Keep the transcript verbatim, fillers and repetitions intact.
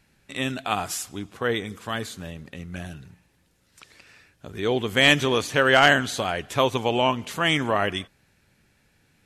in us. We pray in Christ's name, amen. Now, the old evangelist Harry Ironside tells of a long train ride he